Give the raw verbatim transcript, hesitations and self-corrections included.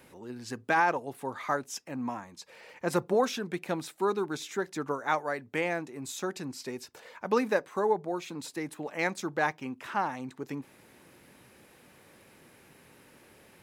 It is a battle for hearts and minds. As abortion becomes further restricted or outright banned in certain states, I believe that pro-abortion states will answer back in kind with